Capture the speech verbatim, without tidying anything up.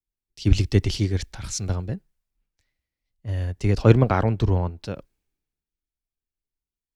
хэвлэгдээ дэлхийгээр тархсан байгаа юм байна. Э тэгээд две тысячи арван дөрвөн онд